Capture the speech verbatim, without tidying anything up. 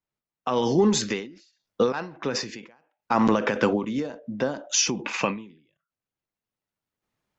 Alguns d'ells l'han classificat amb la categoria de subfamília.